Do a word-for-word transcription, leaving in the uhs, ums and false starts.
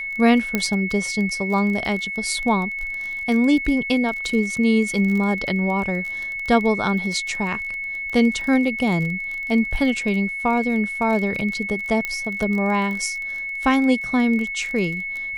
ran for some distance along the edge of a swamp, and leaping in up to his knees in mud and water, doubled on his track, then turned again, and penetrating farther and farther into the depths of the morass, finally climbed a tree,